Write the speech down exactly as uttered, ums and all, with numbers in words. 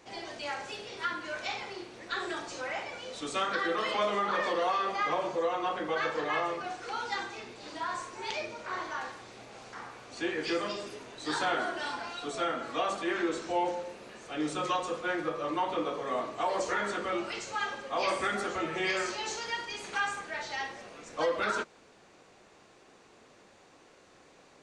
They are thinking, I'm your enemy. I'm not your enemy. So saying, if you're not following the Quran, the whole Quran, nothing but the Quran. See, if you're not, Susan, Susan, last year you spoke and you said lots of things that are not in the Quran. Our principle, our principle here. You should have discussed, Rashad. Our principle.